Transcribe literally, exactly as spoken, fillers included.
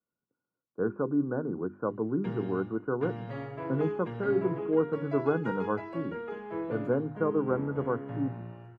There shall be many which shall believe the words which are written, and they shall carry them forth unto the remnant of our seed. And then shall the remnant of our seed